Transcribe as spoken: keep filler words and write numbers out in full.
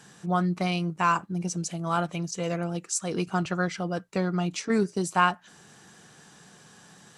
one thing that, because I'm saying a lot of things today that are like slightly controversial, but they're my truth, is that